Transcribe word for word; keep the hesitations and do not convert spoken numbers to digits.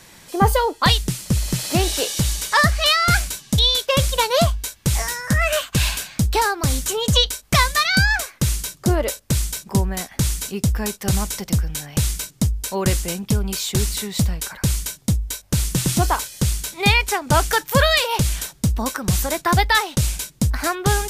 行きましょう。はい。元気。おはよう。いい天気だね。うーん。今日も一日頑張ろう。クール。ごめん。一回黙っててくんない？俺勉強に集中したいから。ショタ。姉ちゃんばっかずるい。僕もそれ食べたい。半分